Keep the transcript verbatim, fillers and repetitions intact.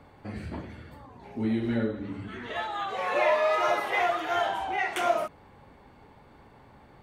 Will you marry me?